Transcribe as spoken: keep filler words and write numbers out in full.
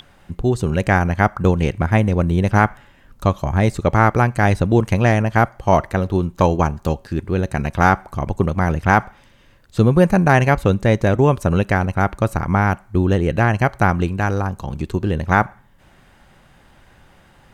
ผู้สนับสนุนรายการนะครับโดเนทมาให้ในวันนี้นะครับก็ขอให้สุขภาพร่างกายสมบูรณ์แข็งแรงนะครับพอร์ตการลงทุนโตวันโตคืนด้วยแล้วกันนะครับขอบพระคุณมากๆเลยครับส่วนเพื่อนๆท่านใดนะครับสนใจจะร่วมสนับสนุนรายการนะครับก็สามารถดูรายละเอียดได้นะครับตามลิงก์ด้านล่างของ YouTube ไปเลยนะครับ